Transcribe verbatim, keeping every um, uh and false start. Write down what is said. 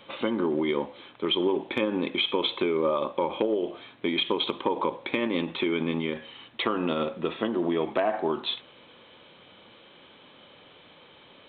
finger wheel, there's a little pin that you're supposed to, uh, a hole that you're supposed to poke a pin into, and then you turn the, the finger wheel backwards.